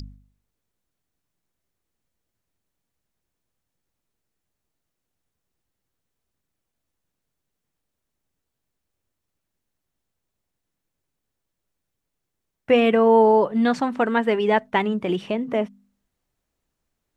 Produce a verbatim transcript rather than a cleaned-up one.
Pero no son formas de vida tan inteligentes.